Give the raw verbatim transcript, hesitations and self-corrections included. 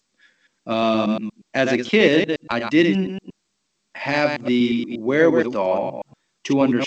Um, as a kid, I didn't have the wherewithal to understand